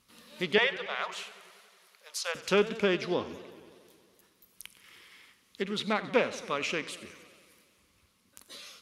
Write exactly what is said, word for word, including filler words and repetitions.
He gave them out and said, turn to page one. It was Macbeth by Shakespeare.